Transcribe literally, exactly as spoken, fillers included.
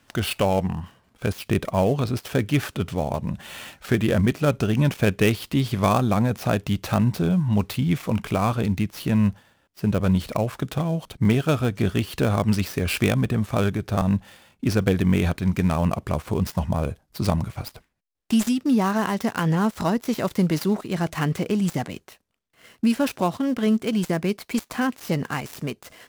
gestorben. Fest steht auch, es ist vergiftet worden. Für die Ermittler dringend verdächtig war lange Zeit die Tante. Motiv und klare Indizien sind aber nicht aufgetaucht. Mehrere Gerichte haben sich sehr schwer mit dem Fall getan. Isabel de May hat den genauen Ablauf für uns nochmal zusammengefasst. Die sieben Jahre alte Anna freut sich auf den Besuch ihrer Tante Elisabeth. Wie versprochen bringt Elisabeth Pistazieneis mit.